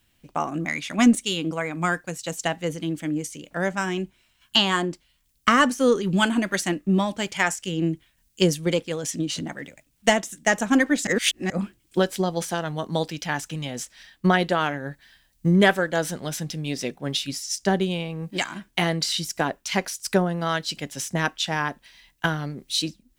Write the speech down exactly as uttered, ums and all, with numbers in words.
Iqbal and Mary Sherwinski, and Gloria Mark was just up visiting from U C Irvine. And absolutely one hundred percent multitasking is ridiculous and you should never do it. That's that's one hundred percent no. Let's level set on what multitasking is. My daughter never doesn't listen to music when she's studying. Yeah. And she's got texts going on. She gets a Snapchat. Um, she